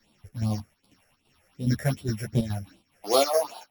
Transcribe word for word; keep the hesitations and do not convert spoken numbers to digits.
uh, in the country of Japan. Well,